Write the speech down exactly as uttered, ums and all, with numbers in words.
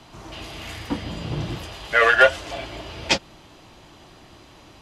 No regret.